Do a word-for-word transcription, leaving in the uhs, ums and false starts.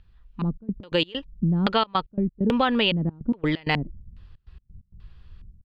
மக்கள் தொகையில் நாகா மக்கள் பெரும்பான்மையினராக உள்ளனர்.